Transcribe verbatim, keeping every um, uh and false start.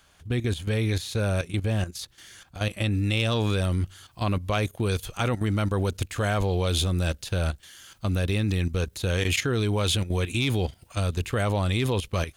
biggest Vegas uh, events uh, and nail them on a bike with, I don't remember what the travel was on that uh, on that Indian, but uh, it surely wasn't what Evil, uh, the travel on Evil's bike